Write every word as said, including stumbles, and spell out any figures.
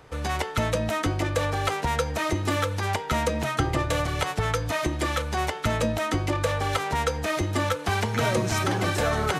Close the door.